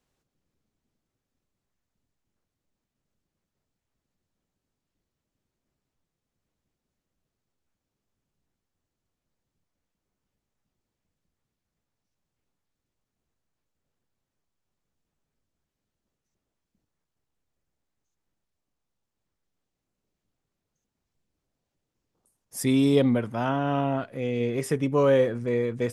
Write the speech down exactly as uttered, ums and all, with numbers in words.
Sí, en verdad, eh, ese tipo de, de- de